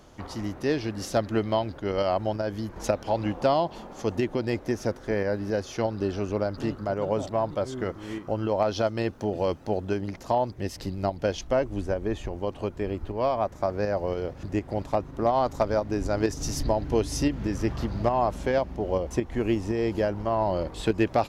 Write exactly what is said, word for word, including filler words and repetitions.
Utilité, je dis simplement qu'à mon avis, ça prend du temps. Il faut déconnecter cette réalisation des Jeux Olympiques, malheureusement, parce qu'on ne l'aura jamais pour, pour deux mille trente. Mais ce qui n'empêche pas que vous avez sur votre territoire, à travers des contrats de plan, à travers des investissements possibles, des équipements à faire pour sécuriser également ce département.